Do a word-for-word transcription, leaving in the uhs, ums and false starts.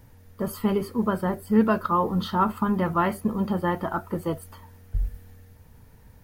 Das Fell ist oberseits silbergrau und scharf von der weißen Unterseite abgesetzt.